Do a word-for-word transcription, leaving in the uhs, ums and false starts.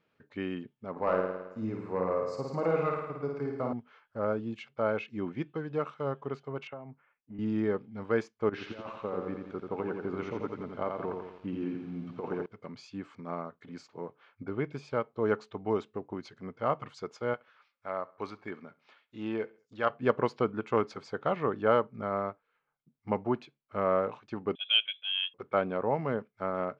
такий вайб і в соцмережах, де ти там е, її читаєш, і у відповідях е, користувачам. І весь той шлях е, від того, як ти зайшов до кінотеатру, і до того, як ти там сів на крісло дивитися, то як з тобою спілкується кінотеатр, все це е, позитивне. І я, я просто для чого це все кажу? Я, е, мабуть, е, хотів би питання Роми. е,